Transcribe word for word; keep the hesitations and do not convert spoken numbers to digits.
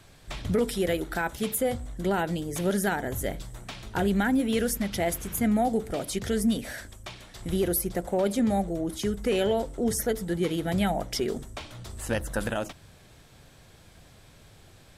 Blokiraju kapljice, glavni izvor zaraze, ali manje virusne čestice mogu proći kroz njih. Virusi takođe mogu ući u telo usled dodirivanja očiju. Svetska zdravstvena